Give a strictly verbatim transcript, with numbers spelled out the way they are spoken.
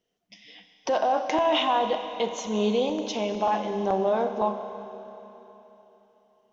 The Urco had its meeting chamber in the low block